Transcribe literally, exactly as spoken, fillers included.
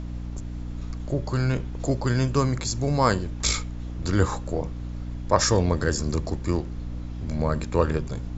кукольный кукольный домик из бумаги. Пф, да легко. Пошел в магазин, да купил бумаги туалетной.